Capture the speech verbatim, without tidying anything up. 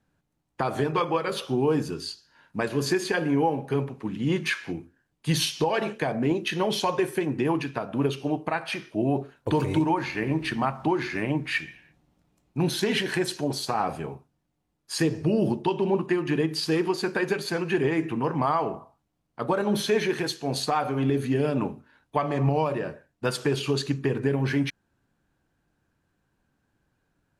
Está vendo agora as coisas. Mas você se alinhou a um campo político que historicamente não só defendeu ditaduras, como praticou, okay. torturou gente, matou gente. Não seja irresponsável. Ser burro, todo mundo tem o direito de ser e você está exercendo o direito, normal. Agora não seja irresponsável e leviano com a memória das pessoas que perderam gente